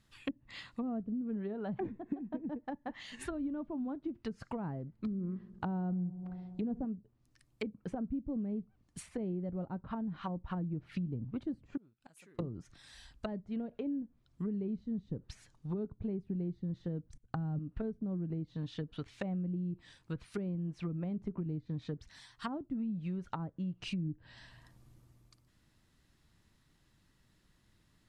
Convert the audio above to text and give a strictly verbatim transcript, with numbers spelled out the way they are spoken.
Oh, I didn't even realize. So, you know, from what you've described, mm. um, you know, some it, some people may say that, well, I can't help how you're feeling, which is true, I true. suppose. But, you know, in relationships, workplace relationships, um, personal relationships with family, with friends, romantic relationships, how do we use our E Q